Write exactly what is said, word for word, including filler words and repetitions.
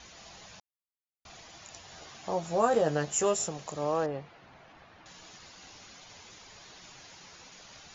Авария на Чесом крае.